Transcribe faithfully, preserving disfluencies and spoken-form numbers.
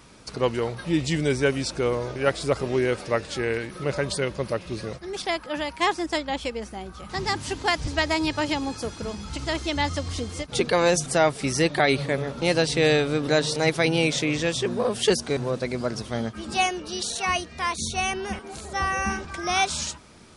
Robią. Jej dziwne zjawisko, jak się zachowuje w trakcie mechanicznego kontaktu z nią. Myślę, że każdy coś dla siebie znajdzie. No na przykład zbadanie poziomu cukru. Czy ktoś nie ma cukrzycy? Ciekawa jest cała fizyka i chemia. Nie da się wybrać najfajniejszej rzeczy, bo wszystko było takie bardzo fajne. Widziałem dzisiaj tasiemca, kleszcz,